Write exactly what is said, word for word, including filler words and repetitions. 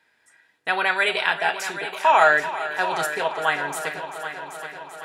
Now when I'm ready to add that to the card, I will just peel up the liner and stick it.